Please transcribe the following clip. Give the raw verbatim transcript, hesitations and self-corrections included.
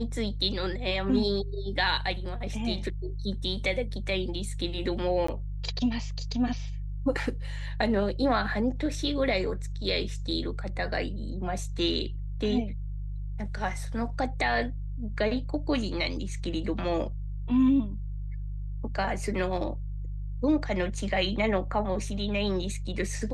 についての悩はい。みがありまして、ええ、ちょっと聞いていただきたいんですけれども、聞きます、聞きます。あの、今、半年ぐらいお付き合いしている方がいまして、で、はい。なんか、その方、外国人なんですけれども、うん。なんか、その、文化の違いなのかもしれないんですけど、す